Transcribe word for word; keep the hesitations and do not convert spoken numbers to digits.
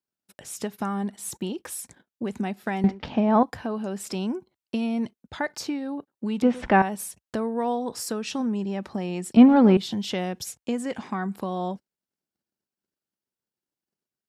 Stefan Speaks with my friend Kale co-hosting. In part two, we discuss the role social media plays in relationships. Is it harmful?